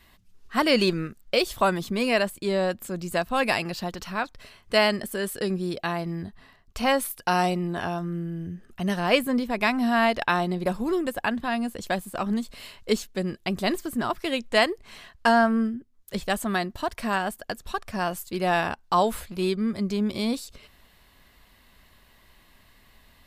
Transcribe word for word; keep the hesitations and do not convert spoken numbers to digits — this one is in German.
Hallo ihr Lieben, ich freue mich mega, dass ihr zu dieser Folge eingeschaltet habt, denn es ist irgendwie ein Test, ein, ähm, eine Reise in die Vergangenheit, eine Wiederholung des Anfanges, ich weiß es auch nicht. Ich bin ein kleines bisschen aufgeregt, denn ähm, ich lasse meinen Podcast als Podcast wieder aufleben, indem ich